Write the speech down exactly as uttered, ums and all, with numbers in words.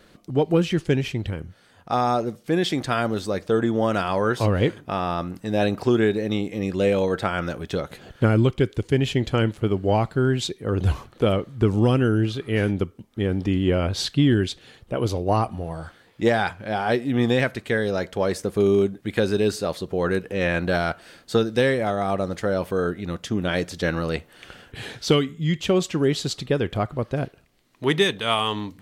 What was your finishing time? Uh, the finishing time was like thirty-one hours. All right. Um, and that included any any layover time that we took. Now, I looked at the finishing time for the walkers or the the, the runners and the and the uh, skiers. That was a lot more. Yeah. I, I mean, they have to carry like twice the food because it is self-supported. And uh, so they are out on the trail for, you know, two nights generally. So you chose to race this together. Talk about that. We did. Um,